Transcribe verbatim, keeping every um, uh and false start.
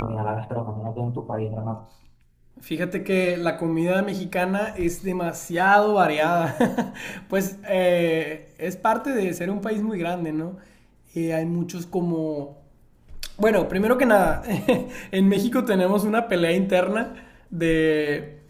comida, la gastronomía de en tu país, hermano? Fíjate que la comida mexicana es demasiado variada. Pues eh, es parte de ser un país muy grande, ¿no? Eh, hay muchos como... Bueno, primero que nada, en México tenemos una pelea interna de